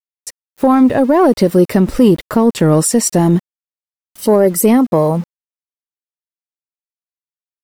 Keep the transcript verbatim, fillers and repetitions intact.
formed a relatively complete cultural system. For example,